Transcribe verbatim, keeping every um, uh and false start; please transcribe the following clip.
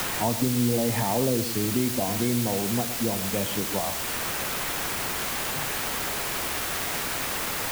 我建議你考慮少啲講啲冇乜用嘅説話。